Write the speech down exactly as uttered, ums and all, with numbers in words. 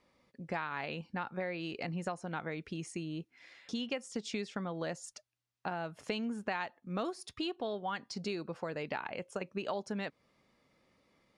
guy, not very, and he's also not very P C. He gets to choose from a list of things that most people want to do before they die. It's like the ultimate